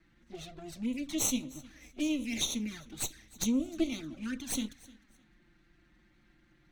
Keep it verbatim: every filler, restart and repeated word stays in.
seja dois mil e vinte e cinco, investimentos de um bilhão e oitocentos